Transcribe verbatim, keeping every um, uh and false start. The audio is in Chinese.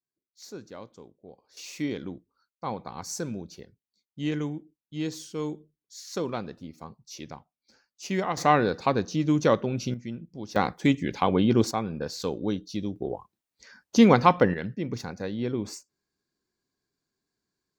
赤脚走过血路，到达圣墓前耶路耶稣受难的地方祈祷。七月二十二日，他的基督教东侵军部下推举他为耶路撒冷的首位基督国王。尽管他本人并不想在耶路